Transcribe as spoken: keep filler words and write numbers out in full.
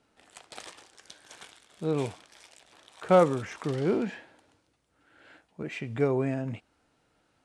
little cover screws, which should go in